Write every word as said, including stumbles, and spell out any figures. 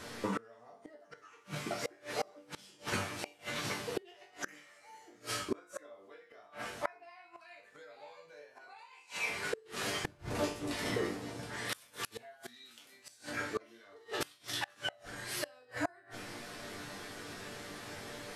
Let's go, wake up. Okay, wait. It's been a long day. You have to use these. Let me know.